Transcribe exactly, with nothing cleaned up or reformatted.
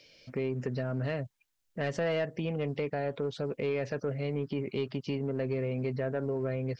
पे इंतजाम है। ऐसा है यार, तीन घंटे का है तो सब ए, ऐसा तो है नहीं कि एक ही चीज में लगे रहेंगे, ज्यादा लोग आएंगे